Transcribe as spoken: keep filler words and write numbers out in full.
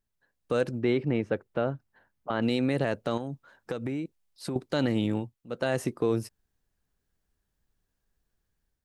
पर देख नहीं सकता, पानी में रहता हूँ, कभी सूखता नहीं हूँ। बता ऐसी कौन सी।